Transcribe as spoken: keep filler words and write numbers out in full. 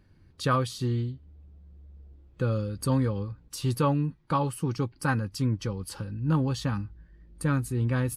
礁溪的中油，其中高速就占了近九成。那我想这样子应该